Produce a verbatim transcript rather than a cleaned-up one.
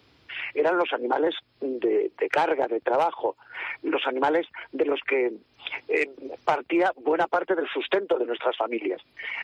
eran los animales de, de carga, de trabajo, los animales de los que eh, partía buena parte del sustento de nuestras familias.